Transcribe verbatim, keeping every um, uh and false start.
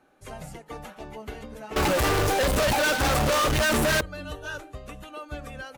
Estoy tratando de hacerme notar y tú no me miras.